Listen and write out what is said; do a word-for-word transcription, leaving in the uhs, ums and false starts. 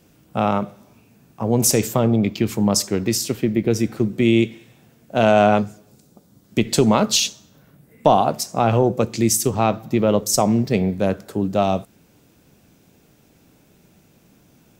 uh, I won't say finding a cure for muscular dystrophy because it could be uh, a bit too much, but I hope at least to have developed something that could have